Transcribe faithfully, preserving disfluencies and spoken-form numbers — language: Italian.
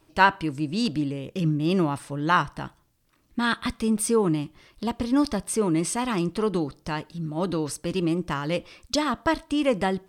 città più vivibile e meno affollata. Ma attenzione, la prenotazione sarà introdotta in modo sperimentale già a partire dal